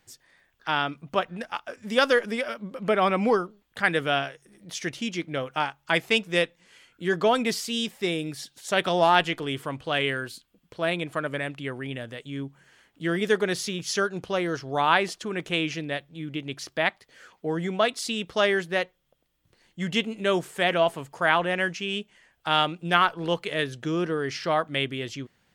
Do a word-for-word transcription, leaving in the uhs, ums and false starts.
Um, but uh, the other, the uh, but on a more kind of a strategic note, uh, I think that you're going to see things psychologically from players playing in front of an empty arena that you, you're either going to see certain players rise to an occasion that you didn't expect, or you might see players that you didn't know fed off of crowd energy, um, not look as good or as sharp maybe as you